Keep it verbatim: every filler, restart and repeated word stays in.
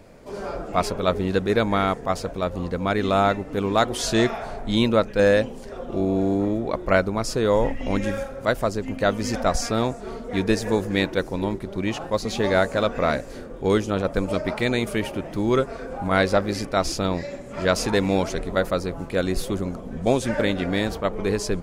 Passa pela Avenida Beira-Mar, passa pela Avenida Marilago, pelo Lago Seco e indo até o, a Praia do Maceió, onde vai fazer com que a visitação e o desenvolvimento econômico e turístico possa chegar àquela praia. Hoje nós já temos uma pequena infraestrutura, mas a visitação já se demonstra que vai fazer com que ali surjam bons empreendimentos para poder receber